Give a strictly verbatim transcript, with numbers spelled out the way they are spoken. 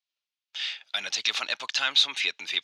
Ein Artikel von Epoch Times vom vierten Februar.